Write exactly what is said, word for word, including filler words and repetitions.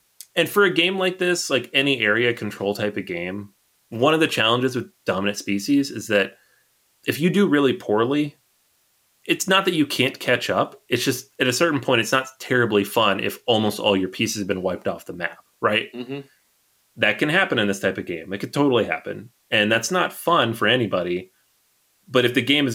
and for a game like this, like any area control type of game, one of the challenges with dominant species is that if you do really poorly, it's not that you can't catch up. It's just at a certain point, it's not terribly fun if almost all your pieces have been wiped off the map, right? Mm-hmm. That can happen in this type of game. It could totally happen. And that's not fun for anybody. But if the game is